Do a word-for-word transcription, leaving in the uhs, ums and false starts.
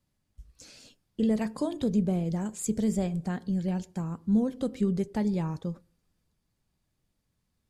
Il racconto di Beda si presenta in realtà molto più dettagliato.